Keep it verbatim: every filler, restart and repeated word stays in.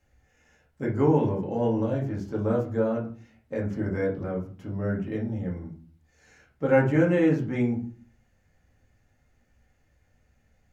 The goal of all life is to love God and through that love to merge in Him. But Arjuna is being